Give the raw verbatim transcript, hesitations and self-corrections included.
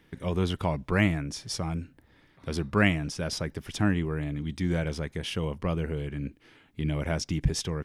Oh, those are called brands, son. Those are brands. That's like the fraternity we're in. And we do that as like a show of brotherhood. And, you know, it has deep historic